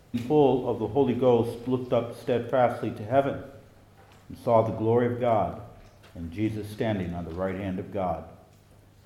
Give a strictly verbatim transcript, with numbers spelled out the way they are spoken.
full of the Holy Ghost, looked up steadfastly to heaven and saw the glory of God and Jesus standing on the right hand of God.